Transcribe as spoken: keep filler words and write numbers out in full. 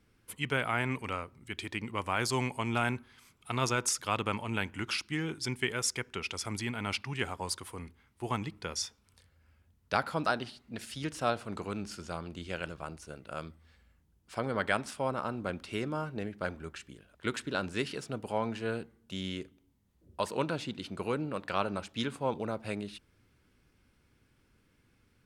auf eBay ein oder wir tätigen Überweisungen online. Andererseits, gerade beim Online-Glücksspiel sind wir eher skeptisch. Das haben Sie in einer Studie herausgefunden. Woran liegt das? Da kommt eigentlich eine Vielzahl von Gründen zusammen, die hier relevant sind. Ähm, fangen wir mal ganz vorne an beim Thema, nämlich beim Glücksspiel. Glücksspiel an sich ist eine Branche, die aus unterschiedlichen Gründen und gerade nach Spielform unabhängig